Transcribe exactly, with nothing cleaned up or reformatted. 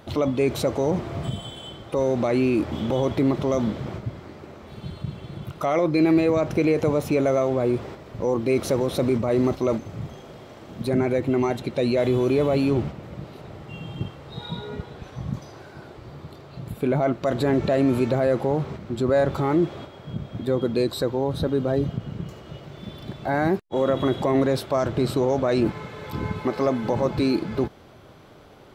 मतलब देख सको तो भाई बहुत ही मतलब काड़ो दिन में बात के लिए तो बस ये लगाओ भाई। और देख सको सभी भाई मतलब जनाजा की नमाज की तैयारी हो रही है भाइयों। फ़िलहाल प्रेजेंट टाइम विधायक हो जुबैर खान, जो कि देख सको सभी भाई हैं। और अपने कांग्रेस पार्टी से हो भाई मतलब बहुत ही दुख